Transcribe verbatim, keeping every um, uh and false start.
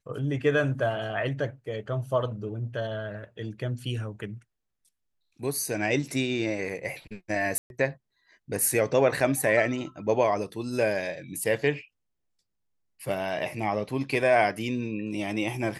قول لي كده، انت عيلتك كام فرد وانت الكام فيها وكده؟ بص انا عيلتي احنا ستة، بس يعتبر خمسة. يعني بابا على طول آه، مسافر، فاحنا على طول كده قاعدين. يعني احنا